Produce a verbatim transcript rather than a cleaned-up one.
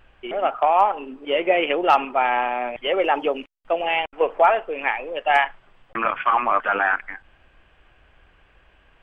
Rất là khó, dễ gây hiểu lầm và dễ bị lạm dụng. Công an vượt quá cái quyền hạn của người ta. Em là Phong ở Đà Lạt.